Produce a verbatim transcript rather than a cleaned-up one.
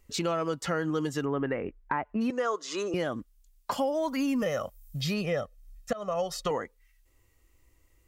You know what? I'm going to turn lemons into lemonade. I emailed G M, cold email G M, tell him the whole story.